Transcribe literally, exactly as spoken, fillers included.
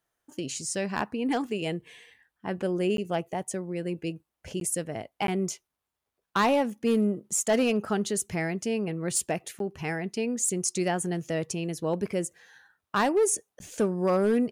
She's so happy and healthy. And I believe like that's a really big piece of it. And I have been studying conscious parenting and respectful parenting since two thousand thirteen as well, because I was thrown